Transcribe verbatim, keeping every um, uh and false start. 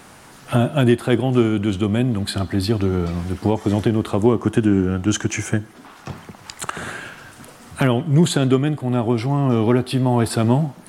un, un des très grands de, de ce domaine, donc c'est un plaisir de, de pouvoir présenter nos travaux à côté de, de ce que tu fais. Alors, nous, c'est un domaine qu'on a rejoint relativement récemment.